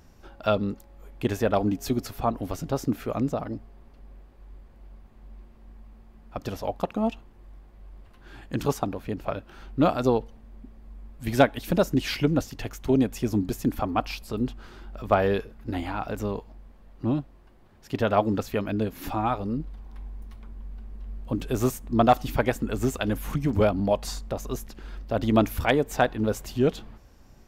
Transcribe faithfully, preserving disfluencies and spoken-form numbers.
ähm, geht es ja darum, die Züge zu fahren. Oh, was sind das denn für Ansagen? Habt ihr das auch gerade gehört? Interessant auf jeden Fall. Ne, also, wie gesagt, ich finde das nicht schlimm, dass die Texturen jetzt hier so ein bisschen vermatscht sind, weil, naja, also, ne, es geht ja darum, dass wir am Ende fahren. Und es ist, man darf nicht vergessen, es ist eine Freeware-Mod. Das ist, da hat jemand freie Zeit investiert